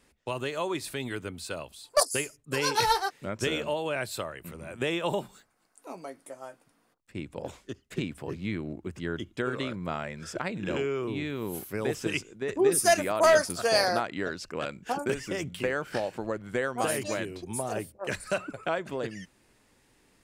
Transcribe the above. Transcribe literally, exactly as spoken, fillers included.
Well, they always finger themselves. They they That's they always sorry for that. They oh Oh my God. People, people, you with your dirty you minds. I know you. you. This is this, this is the audience's fault, not yours, Glenn. This is their fault for where their mind went. My God, I blame.